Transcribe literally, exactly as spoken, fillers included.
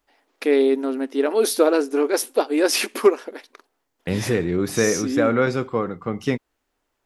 que nos metiéramos todas las drogas habidas y por haber. ¿En serio? ¿Usted, usted Sí. habló de eso con, con quién?